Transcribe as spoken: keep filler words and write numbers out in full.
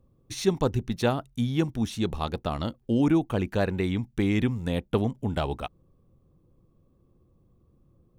ദൃശ്യം പതിപ്പിച്ച ഈയം പൂശിയ ഭാഗത്താണ് ഓരോ കളിക്കാരന്റെയും പേരും നേട്ടവും ഉണ്ടാവുക